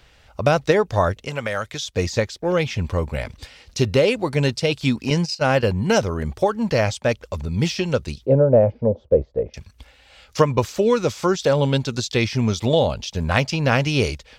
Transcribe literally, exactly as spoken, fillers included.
about their part in America's space exploration program. Today, we're going to take you inside another important aspect of the mission of the International Space Station. From before the first element of the station was launched in nineteen ninety-eight